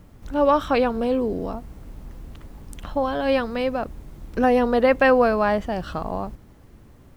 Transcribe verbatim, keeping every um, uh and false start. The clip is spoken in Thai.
เราว่าเขายังไม่รู้อะเพราะว่าเรายังไม่แบบเรายังไม่ได้ไปโวยวายใส่เขาอะ